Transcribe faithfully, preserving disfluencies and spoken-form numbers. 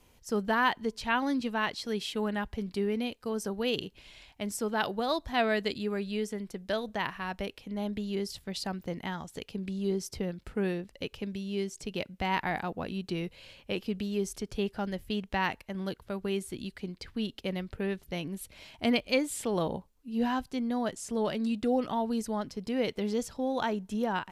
so that the challenge of actually showing up and doing it goes away. And so that willpower that you were using to build that habit can then be used for something else. It can be used to improve. It can be used to get better at what you do. It could be used to take on the feedback and look for ways that you can tweak and improve things. And it is slow. You have to know it's slow, and you don't always want to do it. There's this whole idea,